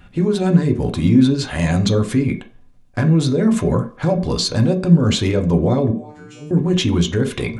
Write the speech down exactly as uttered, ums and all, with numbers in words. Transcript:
He was unable to use his hands or feet, and was therefore helpless and at the mercy of the wild waters over which he was drifting.